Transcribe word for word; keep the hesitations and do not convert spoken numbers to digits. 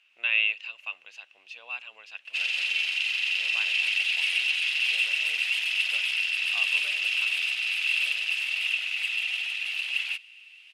ในทางฝั่งบริษัทผมเชื่อว่าทางบริษัทกำลังจะมีนโยบายในการปกป้องบริษัทเพื่อไม่ให้เกิดเอ่อเพื่อไม่ให้มันพัง